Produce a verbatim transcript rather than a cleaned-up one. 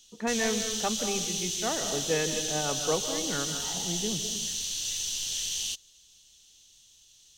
What kind of company did you start? Was it uh, brokering or what were you doing?